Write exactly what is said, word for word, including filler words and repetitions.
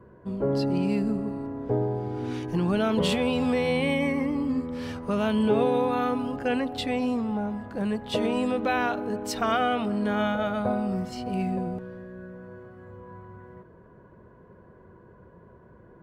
to you. And when I'm dreaming, well, I know I'm gonna dream. I'm gonna dream about the time when I'm with you.